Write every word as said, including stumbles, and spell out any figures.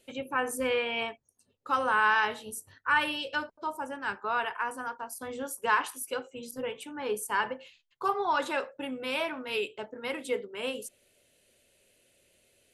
de fazer colagens. Aí eu tô fazendo agora as anotações dos gastos que eu fiz durante o mês, sabe? Como hoje é o primeiro mês, é o primeiro dia do mês,